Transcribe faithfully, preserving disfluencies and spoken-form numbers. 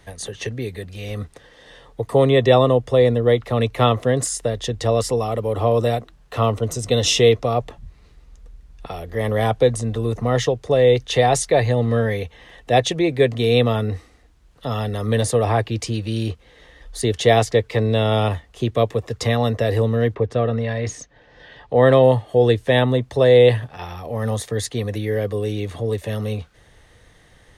And so it should be a good game. Waconia Delano play in the Wright County Conference. That should tell us a lot about how that conference is going to shape up. Uh, Grand Rapids and Duluth Marshall play. Chaska Hill Murray. That should be a good game on on uh, Minnesota Hockey T V. See if Chaska can uh, keep up with the talent that Hill Murray puts out on the ice. Orono Holy Family play. Uh, Orono's first game of the year, I believe. Holy Family